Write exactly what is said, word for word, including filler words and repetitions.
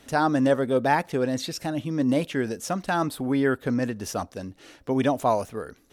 time and never go back to it. And it's just kind of human nature that sometimes we are committed to something, but we don't follow through.